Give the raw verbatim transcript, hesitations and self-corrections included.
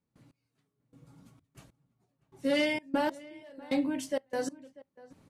There must be a language that doesn't